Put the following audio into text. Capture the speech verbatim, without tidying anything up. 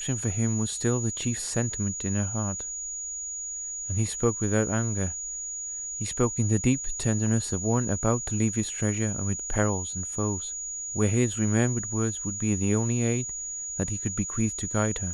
affection for him was still the chief sentiment in her heart, and he spoke without anger. He spoke in the deep tenderness of one about to leave his treasure amid perils and foes, where his remembered words would be the only aid that he could bequeath to guide her.